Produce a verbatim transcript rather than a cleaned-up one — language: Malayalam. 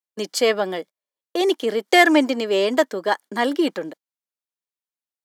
നിക്ഷേപങ്ങൾ എനിക്ക് റിട്ടയർമെൻറിന് വേണ്ട തുക നൽകിയിട്ടുണ്ട്.